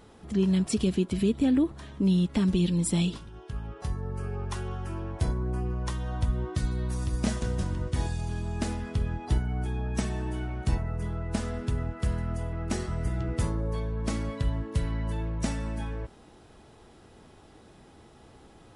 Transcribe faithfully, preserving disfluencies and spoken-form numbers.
rena amintsika vetivety aloha ny tamberin'izay.